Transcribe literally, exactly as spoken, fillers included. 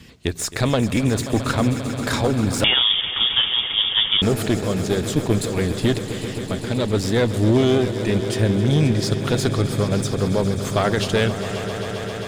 Jetzt kann man gegen das Programm kaum sagen, vernünftig und sehr zukunftsorientiert. Man kann aber sehr wohl den Termin dieser Pressekonferenz heute Morgen in Frage stellen.